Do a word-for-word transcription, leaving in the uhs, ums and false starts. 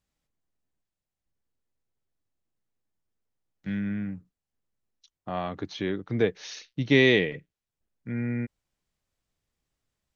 음, 아, 그치. 근데 이게, 음,